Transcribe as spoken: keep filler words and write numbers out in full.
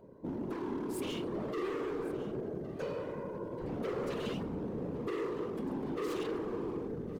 C, D,